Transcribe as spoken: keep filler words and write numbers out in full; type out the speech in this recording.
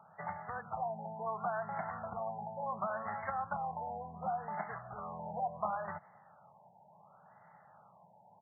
For gentlemen, gentlemen, come any way to see what my